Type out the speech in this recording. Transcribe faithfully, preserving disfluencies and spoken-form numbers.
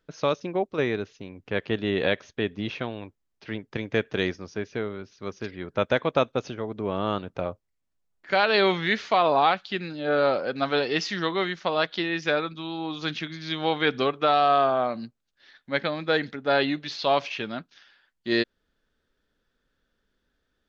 É só single player, assim, que é aquele Expedition trin- trinta e três, não sei se, eu- se você viu. Tá até cotado pra ser jogo do ano e tal. Cara, eu ouvi falar que, eh, na verdade, esse jogo eu ouvi falar que eles eram dos antigos desenvolvedores da, como é que é o nome da, empre- da Ubisoft, né?